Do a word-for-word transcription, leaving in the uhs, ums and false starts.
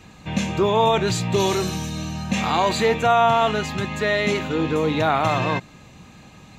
Door de storm, al zit alles me tegen door jou.